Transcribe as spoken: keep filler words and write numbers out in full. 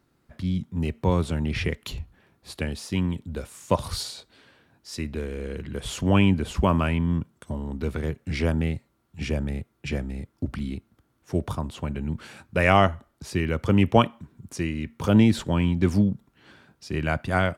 thérapie n'est pas un échec. C'est un signe de force. C'est de, le soin de soi-même qu'on ne devrait jamais, jamais, jamais oublier. Il faut prendre soin de nous. D'ailleurs, c'est le premier point. C'est prenez soin de vous. C'est la pierre